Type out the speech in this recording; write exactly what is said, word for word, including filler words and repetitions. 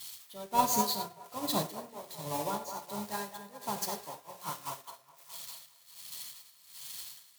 在巴士上，剛才經過銅鑼灣集中街，見到發仔哥哥拍後腿。